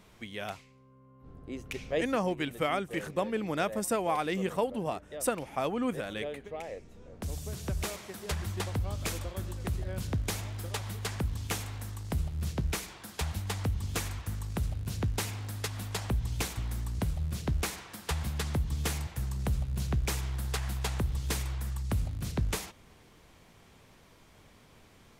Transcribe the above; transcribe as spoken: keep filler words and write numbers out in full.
إنه بالفعل في خضم المنافسة وعليه خوضها، سنحاول ذلك.